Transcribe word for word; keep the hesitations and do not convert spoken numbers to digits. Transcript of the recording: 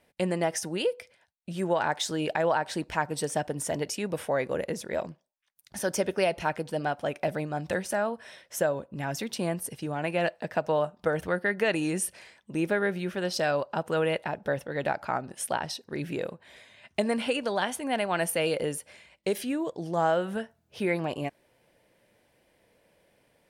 in the next week, you will actually, I will actually package this up and send it to you before I go to Israel. So typically I package them up like every month or so. So now's your chance. If you want to get a couple Birthworker goodies, leave a review for the show, upload it at birthworker.com slash review. And then, hey, the last thing that I want to say is if you love hearing my answer,